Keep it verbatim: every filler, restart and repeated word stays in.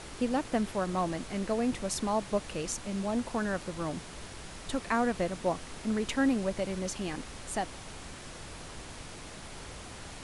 He left them for a moment, and going to a small bookcase in one corner of the room, took out of it a book, and returning with it in his hand, said,